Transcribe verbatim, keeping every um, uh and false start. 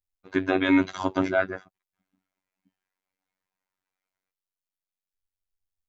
وتبدأ بإن أنت تخطط لأهدافك.